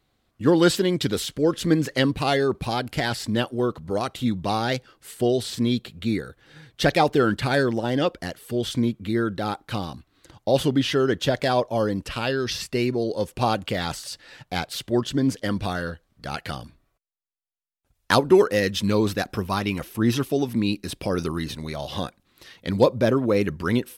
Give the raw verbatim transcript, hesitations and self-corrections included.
You're listening to the Sportsman's Empire Podcast Network, brought to you by Full Sneak Gear. Check out their entire lineup at full sneak gear dot com. Also be sure to check out our entire stable of podcasts at sportsmans empire dot com. Outdoor Edge knows that providing a freezer full of meat is part of the reason we all hunt. And what better way to bring it